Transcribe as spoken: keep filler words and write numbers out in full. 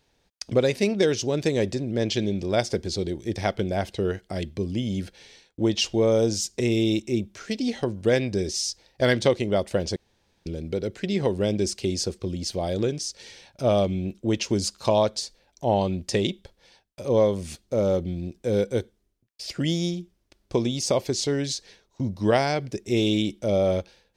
But I think there's one thing I didn't mention in the last episode. It, it happened after, I believe, which was a a pretty horrendous, and I'm talking about France, but a pretty horrendous case of police violence, um, which was caught on tape of um, a, a, three police officers who grabbed a uh,